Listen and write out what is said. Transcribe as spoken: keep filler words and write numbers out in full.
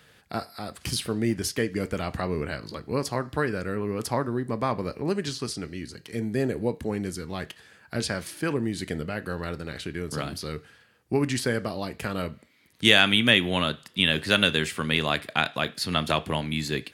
Because for me, the scapegoat that I probably would have is like, well, it's hard to pray that early. Well, it's hard to read my Bible that. Well, let me just listen to music. And then at what point is it like I just have filler music in the background rather than actually doing something? Right. So what would you say about like kind of... Yeah, I mean, you may want to, you know, because I know there's for me, like, I, like sometimes I'll put on music